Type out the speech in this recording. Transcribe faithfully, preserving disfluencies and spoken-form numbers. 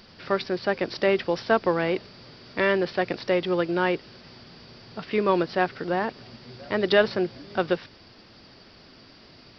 First and second stage will separate, and the second stage will ignite a few moments after that, and the jettison of the